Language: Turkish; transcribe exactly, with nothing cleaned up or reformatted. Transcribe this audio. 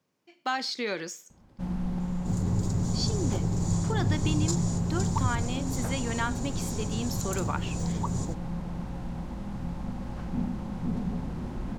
Başlıyoruz. Şimdi burada benim dört tane size yöneltmek istediğim soru var.